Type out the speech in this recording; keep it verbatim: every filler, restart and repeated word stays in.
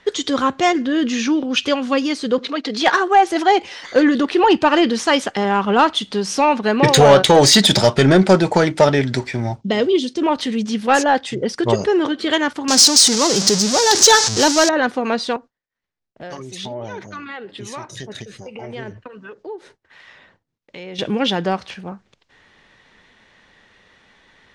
Tu te rappelles de, du jour où je t'ai envoyé ce document, il te dit ah ouais c'est vrai, euh, le document il parlait de ça et ça. Alors là tu te sens vraiment. Et toi, euh... toi aussi tu te rappelles même pas de quoi il parlait le document. Bah oui justement tu lui dis voilà, tu... est-ce que tu ouais. peux me retirer l'information suivante? Il te dit voilà tiens, là voilà l'information. Euh, c'est génial ouais, quand même, tu vois. Très, ça très te fort, fait gagner un temps de ouf. Et moi j'adore, tu vois.